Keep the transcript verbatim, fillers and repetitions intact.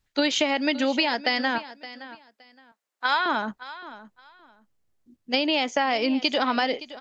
तो इस शहर में जो भी आता है ना। हाँ। नहीं नहीं, ऐसा है इनके जो हमारे